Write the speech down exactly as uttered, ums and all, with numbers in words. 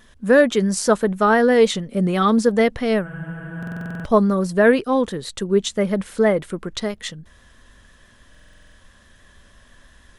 virgins suffered violation in the arms of their parents upon those very altars to which they had fled for protection.